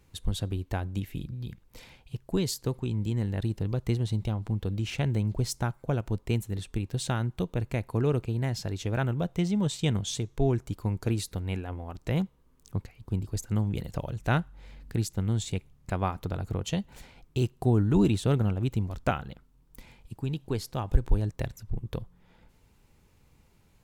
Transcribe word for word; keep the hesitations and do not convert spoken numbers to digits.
responsabilità di figli. E questo quindi nel rito del battesimo sentiamo appunto discende in quest'acqua la potenza dello Spirito Santo, perché coloro che in essa riceveranno il battesimo siano sepolti con Cristo nella morte. Ok, quindi questa non viene tolta, Cristo non si è cavato dalla croce, e con lui risorgono alla vita immortale. E quindi questo apre poi al terzo punto.